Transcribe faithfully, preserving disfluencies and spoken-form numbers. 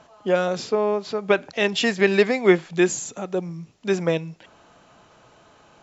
Yeah, so so but and she's been living with this other m- this man.